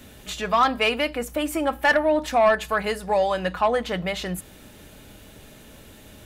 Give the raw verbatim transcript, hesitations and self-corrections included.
Javon Vavik is facing a federal charge for his role in the college admissions